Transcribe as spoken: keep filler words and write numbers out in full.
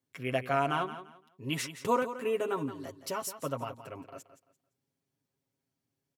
क्रीडकानां निष्ठुरक्रीडनं लज्जास्पदमात्रम् अस्ति।